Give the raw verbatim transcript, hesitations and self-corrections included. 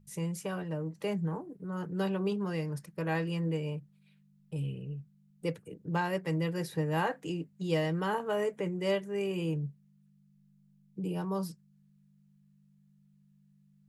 adolescencia o en la adultez, ¿no? No, no es lo mismo diagnosticar a alguien de, eh, de- va a depender de su edad y, y además va a depender de, digamos,